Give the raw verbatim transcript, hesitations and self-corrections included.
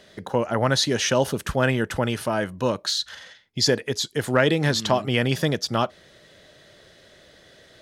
quote, I want to see a shelf of twenty or twenty-five books. He said, "It's if writing has mm. taught me anything, it's not